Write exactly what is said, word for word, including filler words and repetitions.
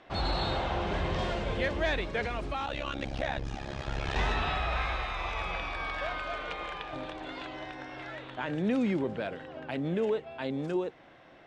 Get ready. They're going to foul you on the catch. I knew you were better. I knew it. I knew it.